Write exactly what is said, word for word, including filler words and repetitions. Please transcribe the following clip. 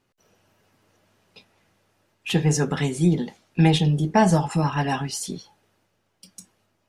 Je vais au Brésil, mais je ne dis pas au revoir à la Russie.